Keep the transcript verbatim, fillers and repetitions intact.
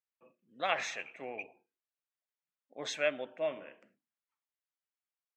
naše tu u svemu tome.